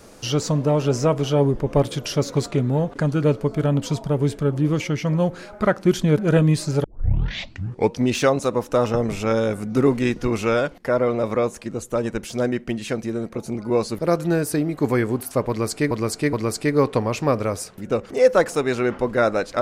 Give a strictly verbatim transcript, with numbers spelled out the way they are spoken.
Że sondaże zawyżały poparcie Trzaskowskiemu. Kandydat popierany przez Prawo i Sprawiedliwość osiągnął praktycznie remis z... Od miesiąca powtarzam, że w drugiej turze Karol Nawrocki dostanie te przynajmniej pięćdziesiąt jeden procent głosów. Radny Sejmiku Województwa Podlaskiego, Podlaskiego, Podlaskiego Tomasz Madras. I to nie tak sobie, żeby pogadać,